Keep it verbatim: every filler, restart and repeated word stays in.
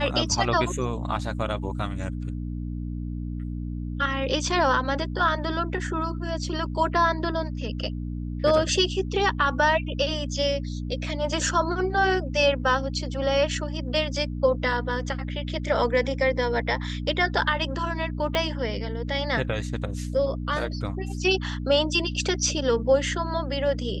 আর আহ, ভালো এছাড়াও কিছু আশা করা বোকামি আর কি। আর এছাড়াও আমাদের তো আন্দোলনটা শুরু হয়েছিল কোটা আন্দোলন থেকে। তো সেটাই। সেক্ষেত্রে আবার এই যে এখানে যে সমন্বয়কদের বা হচ্ছে জুলাইয়ের শহীদদের যে কোটা বা চাকরির ক্ষেত্রে অগ্রাধিকার দেওয়াটা, এটা তো আরেক ধরনের কোটাই হয়ে গেল, তাই না? সেটাই সেটাই। তো একদম। আন্দোলনের যে মেইন জিনিসটা ছিল বৈষম্য বিরোধী,